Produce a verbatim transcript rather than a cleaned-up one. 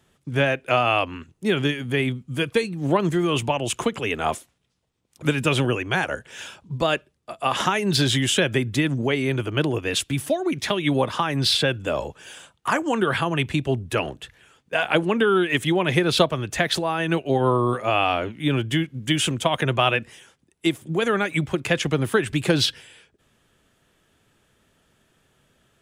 that um, you know they, they that they run through those bottles quickly enough that it doesn't really matter. But uh, Heinz, as you said, they did weigh into the middle of this. Before we tell you what Heinz said, though, I wonder how many people don't. I wonder if you want to hit us up on the text line or uh, you know do do some talking about it. If whether or not you put ketchup in the fridge, because